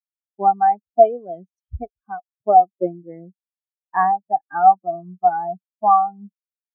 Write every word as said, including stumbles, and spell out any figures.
For my playlist, Hip Hop Club Bangers, add the album by Kwang